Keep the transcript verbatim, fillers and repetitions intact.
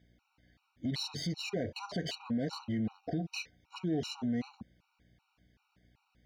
Il est situé à quatre kilomètres du mont Cook, puis au sommet.